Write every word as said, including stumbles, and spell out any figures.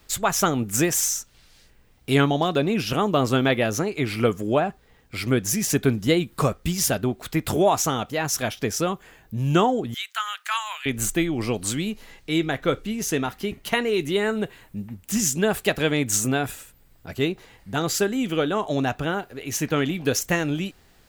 soixante-dix. Et à un moment donné, je rentre dans un magasin et je le vois. Je me dis, c'est une vieille copie, ça doit coûter trois cents dollars racheter ça. Non, il est encore édité aujourd'hui. Et ma copie, c'est marqué canadienne dix-neuf quatre-vingt-dix-neuf. Okay? Dans ce livre-là, on apprend, et c'est un livre de Stanley